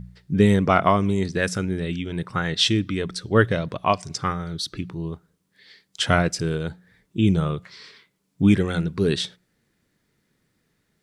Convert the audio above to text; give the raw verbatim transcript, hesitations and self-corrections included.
then by all means, that's something that you and the client should be able to work out. But oftentimes people try to, you know, weed around the bush.